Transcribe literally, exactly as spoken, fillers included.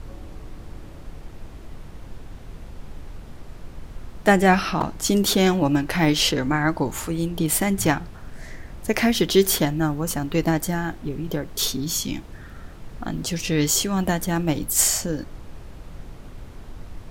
大家好，今天我们开始马尔谷福音第三讲。在开始之前呢，我想对大家有一点提醒，嗯，就是希望大家每次